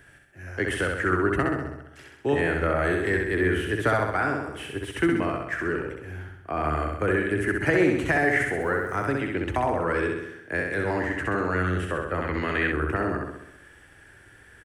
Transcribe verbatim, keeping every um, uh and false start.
except your return. Well, and uh, it, it is it's out of balance. It's too much, really. Yeah. Uh, but if you're paying cash for it, I think you can tolerate it as long as you turn around and start dumping money into retirement.